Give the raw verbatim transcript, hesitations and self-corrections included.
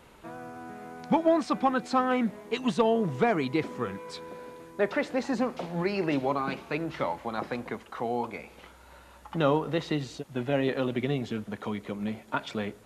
But once upon a time, it was all very different. Now, Chris, this isn't really what I think of when I think of Corgi. No, this is the very early beginnings of the Corgi Company. Actually,